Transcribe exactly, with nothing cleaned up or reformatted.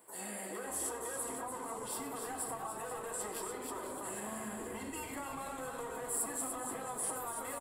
É, eu sou Deus que falo contigo desta maneira, desse jeito. E me camando, eu preciso de um relacionamento.